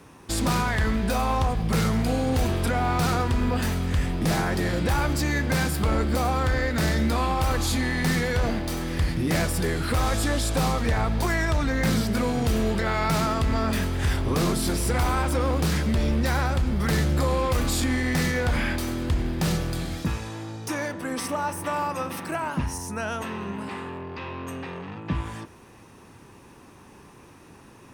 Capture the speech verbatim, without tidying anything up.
С моим добрым утром я не дам тебе спокойной ночи. Если хочешь, чтоб я был лишь другом, лучше сразу меня прикончи. Ты пришла снова в красном,